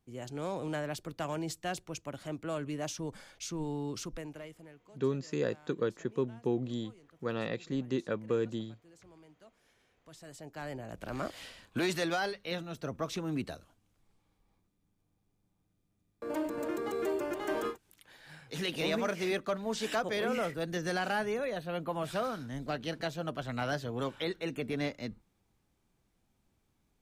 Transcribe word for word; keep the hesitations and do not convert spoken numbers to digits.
¿no? Una de las protagonistas, pues por ejemplo, olvida su, su, su pendrive en el coche. Don't say I took a triple bogey when I actually did a birdie. Pues se desencadena la trama. Luis del Val es nuestro próximo invitado. Le queríamos recibir con música, pero los duendes de la radio ya saben cómo son. En cualquier caso no pasa nada, seguro. Él el que tiene... Eh,